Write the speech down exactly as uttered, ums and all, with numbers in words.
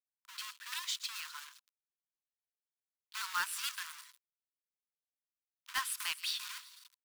Die Plüschtiere. Nummer sieben. Das Mäppchen.